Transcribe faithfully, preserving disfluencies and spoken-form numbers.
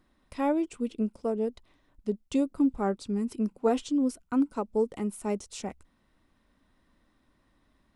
Carriage, which included the two compartments in question, was uncoupled and side-tracked.